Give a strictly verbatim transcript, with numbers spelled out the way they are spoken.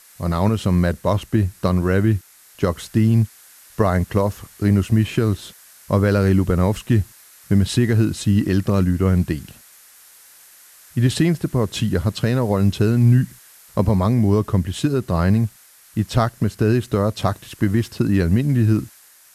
og navne som Matt Busby, Don Revy, Jock Steen, Brian Clough, Rinus Michels og Valery Lubanovsky vil med sikkerhed sige ældre lyttere en del. I de seneste par årtier har trænerrollen taget en ny og på mange måder kompliceret drejning i takt med stadig større taktisk bevidsthed i almindelighed